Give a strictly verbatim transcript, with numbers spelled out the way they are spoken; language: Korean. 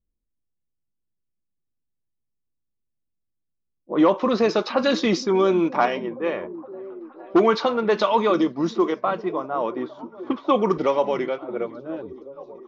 어, 옆으로 새서 찾을 수 있으면 다행인데 공을 쳤는데 저기 어디 물속에 빠지거나 어디 숲, 숲속으로 들어가 버리거나 그러면은